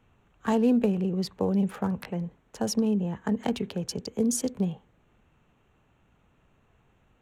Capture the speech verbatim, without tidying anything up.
Eileen Bailey was born in Franklin, Tasmania and educated in Sydney.